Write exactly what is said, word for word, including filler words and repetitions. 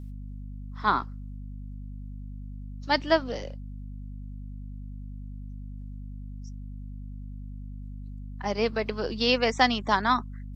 हाँ, मतलब अरे बट ये वैसा नहीं था ना।